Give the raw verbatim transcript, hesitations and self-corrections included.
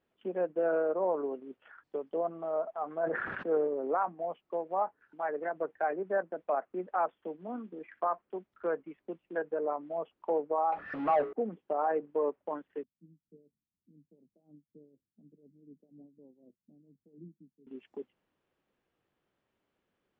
ține de roluri. Dodon a mers la Moscova mai degrabă ca lider de partid, asumându-și faptul că discuțiile de la Moscova n-au cum să aibă consecințe importante în Republica Moldova, și nu politice discuții.